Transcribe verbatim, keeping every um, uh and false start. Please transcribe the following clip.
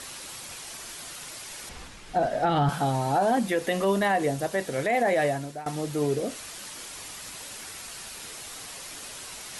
Ah, ajá, yo tengo una alianza petrolera y allá nos damos duro.